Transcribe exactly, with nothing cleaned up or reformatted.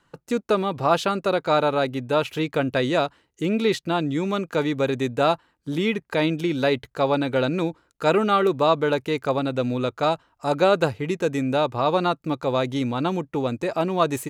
ಅತ್ಯುತ್ತಮ ಭಾಷಾಂತರಕಾರರಾಗಿದ್ದ ಶ್ರೀಕಂಠಯ್ಯ ಇಂಗ್ಲಿಷ್ನ ನ್ಯೂಮನ್ ಕವಿ ಬರೆದಿದ್ದ ಲೀಡ್ ಕೈಂಡ್ಲಿ ಲೈಟ್ ಕವನಗಳನ್ನು ಕರುಣಾಳು ಬಾ ಬೆಳಕೆ ಕವನದ ಮೂಲಕ ಅಗಾಧ ಹಿಡಿತದಿಂದ ಭಾವನಾತ್ಮಕವಾಗಿ ಮನಮುಟ್ಟುವಂತೆ ಅನುವಾದಿಸಿದ್ದಾರೆ.